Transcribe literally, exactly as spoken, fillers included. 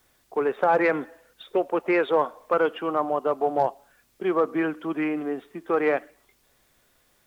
kolesarjem. S to potezo pa računamo, da bomo privabili tudi investitorje.